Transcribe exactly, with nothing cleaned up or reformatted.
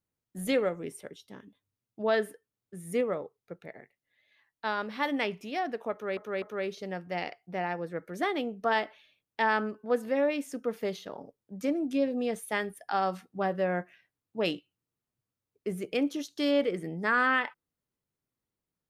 zero research done, was zero prepared. Um, had an idea of the corporation of that that I was representing, but um, was very superficial. Didn't give me a sense of whether, wait, is it interested? Is it not?